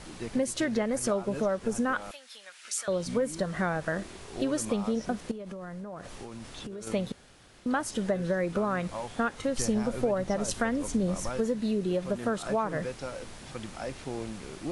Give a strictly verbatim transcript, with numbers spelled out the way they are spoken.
Mister Dennis Oglethorpe was not thinking of Priscilla's wisdom, however. He was thinking of Theodora North. He was thinking he must have been very blind not to have seen before that his friend's niece was a beauty of the first water.